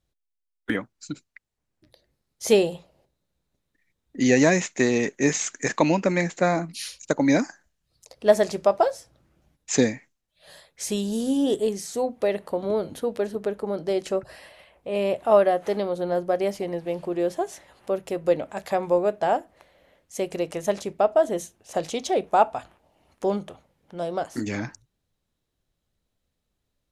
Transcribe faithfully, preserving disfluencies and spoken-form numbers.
Obvio. Sí. Y allá este, ¿es, es común también esta, esta comida? ¿Las salchipapas? Sí. Sí, es súper común, súper, súper común. De hecho, eh, ahora tenemos unas variaciones bien curiosas, porque bueno, acá en Bogotá se cree que salchipapas es salchicha y papa, punto, no hay más. Ya.